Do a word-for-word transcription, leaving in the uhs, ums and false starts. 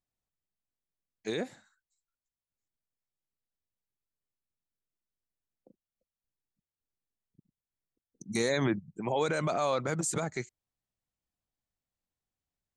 ايه؟ جامد. ما هو انا بقى انا بحب السباحه كده.